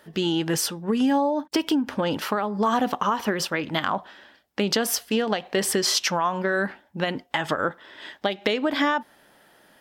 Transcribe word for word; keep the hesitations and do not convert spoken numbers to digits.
be this real sticking point for a lot of authors right now. They just feel like this is stronger than ever. Like they would have